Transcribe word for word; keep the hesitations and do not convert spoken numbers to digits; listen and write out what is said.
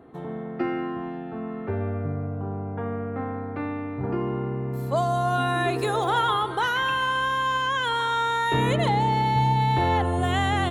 For you are mine,